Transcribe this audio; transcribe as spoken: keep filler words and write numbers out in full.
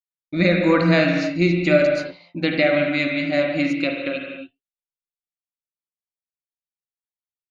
Where God has his church, the devil where we have his capital.